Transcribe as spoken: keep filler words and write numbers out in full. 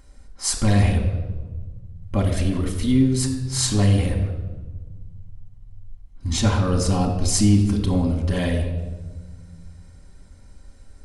Spare him, but if he refuse, slay him. And Shahrazad perceived the dawn of day,